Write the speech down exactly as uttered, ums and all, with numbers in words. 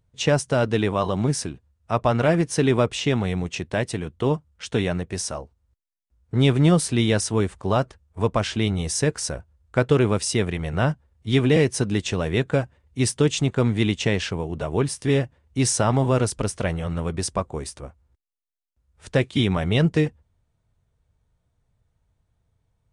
Часто одолевала мысль, а понравится ли вообще моему читателю то, что я написал. Не внес ли я свой вклад в опошление секса, который во все времена является для человека источником величайшего удовольствия и самого распространенного беспокойства. В такие моменты